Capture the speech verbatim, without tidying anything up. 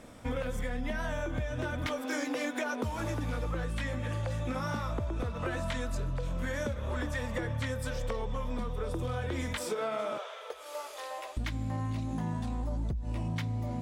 Разгоняя беда, кровь, ты не готовит. Надо прости мне, нам надо проститься. Вверх улететь как птица, чтобы вновь раствориться.